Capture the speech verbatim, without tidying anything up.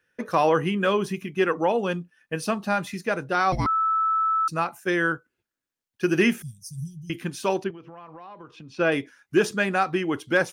caller. He knows he could get it rolling, and sometimes he's got to dial. It's not fair to the defense. He'd be consulting with Ron Roberts and say, this may not be what's best